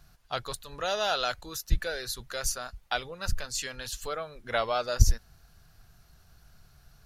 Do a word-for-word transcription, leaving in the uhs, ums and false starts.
Acostumbrada a la acústica de su casa, algunas canciones fueron grabadas en